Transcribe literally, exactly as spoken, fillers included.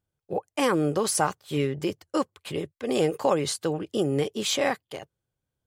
Och ändå satt Judith uppkrypen i en korgstol inne i köket.